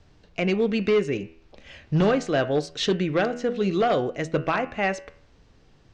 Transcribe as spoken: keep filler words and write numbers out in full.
and it will be busy. Noise levels should be relatively low as the bypass